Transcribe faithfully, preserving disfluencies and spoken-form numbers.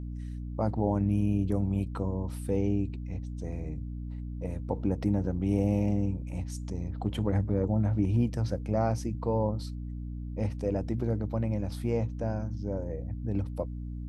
Bad Bunny, John Mico, Fake, este, eh, pop latina también, este, escucho por ejemplo algunas viejitas, o sea, clásicos, este, la típica que ponen en las fiestas, o sea, de, de los, pa-